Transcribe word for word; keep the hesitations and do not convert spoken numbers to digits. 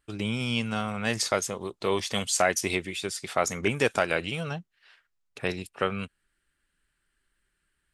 gasolina, né? Eles fazem, hoje tem uns sites e revistas que fazem bem detalhadinho, né? Que aí pra,